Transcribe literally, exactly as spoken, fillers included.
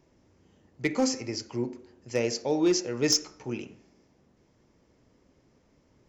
Because it is group, there is always a risk pooling.